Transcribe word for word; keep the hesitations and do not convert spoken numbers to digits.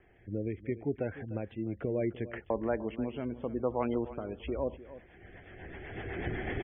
W Nowych Piekutach Maciej Mikołajczyk. Odległość możemy sobie dowolnie ustawiać i od